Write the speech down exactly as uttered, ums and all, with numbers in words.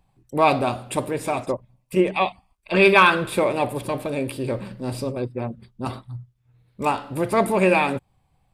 Guarda, ci ho pensato, ti oh, rilancio, no, purtroppo neanch'io, non sono mai piano, no, ma purtroppo rilancio.